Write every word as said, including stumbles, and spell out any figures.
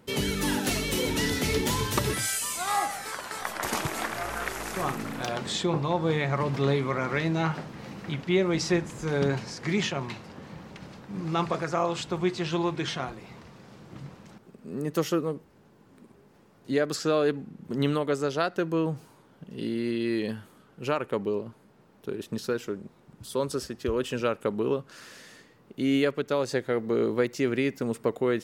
Все новое, Rod Laver Arena. И первый сет э, с Гришем нам показалось, что вы тяжело дышали. Не то, что... Ну, я бы сказал, я немного зажатый был и жарко было. То есть не сказать, что солнце светило, очень жарко было. И я пытался как бы войти в ритм, успокоить